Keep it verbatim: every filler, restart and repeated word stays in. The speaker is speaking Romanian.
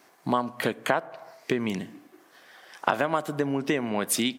m-am căcat pe mine. Aveam atât de multe emoții